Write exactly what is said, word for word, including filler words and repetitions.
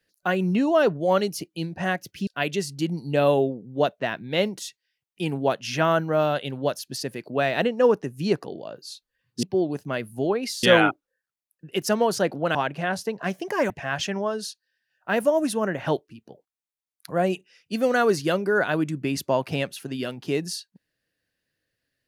I knew I wanted to impact people. I just didn't know what that meant, in what genre, in what specific way. I didn't know what the vehicle was. People with my voice. So yeah. It's almost like when I'm podcasting, I think I passion was, I've always wanted to help people, right? Even when I was younger, I would do baseball camps for the young kids.